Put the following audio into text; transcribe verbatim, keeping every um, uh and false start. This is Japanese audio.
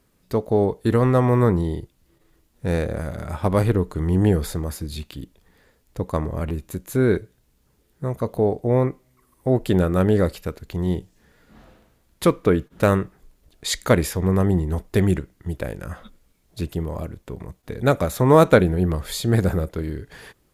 とこういろんなものに、えー、幅広く耳を澄ます時期とかもありつつ、なんかこう大きな波が来た時にちょっと一旦しっかりその波に乗ってみるみたいな時期もあると思って、なんかそのあたりの今節目だなという